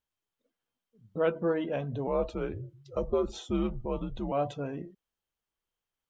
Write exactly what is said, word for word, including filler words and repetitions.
Bradbury and Duarte are both served by the Duarte